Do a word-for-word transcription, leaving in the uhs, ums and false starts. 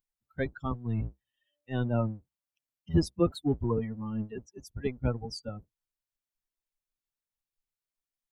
Craig Conley, and um, his books will blow your mind. It's it's pretty incredible stuff.